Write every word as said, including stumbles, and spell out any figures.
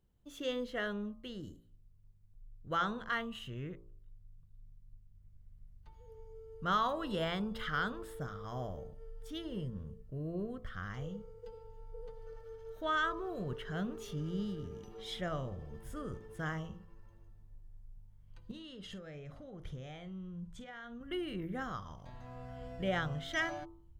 先生毕，王安石。茅檐长扫净无苔，花木成畦手自栽。一水护田将绿绕，两山